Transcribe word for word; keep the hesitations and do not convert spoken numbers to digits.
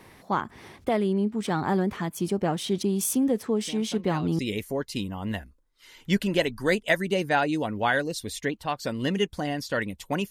话。代理移民部长艾伦塔奇就表示，这一新的措施是表明 A fourteen on them. You can get a great everyday value on wireless with Straight Talk's unlimited plan starting at twenty-five